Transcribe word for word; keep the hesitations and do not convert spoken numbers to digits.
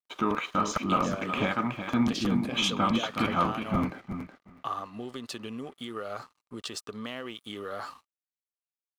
durch das Land Kärnten in Stand gehalten. Uh, moving to the new era, which is the Mary era,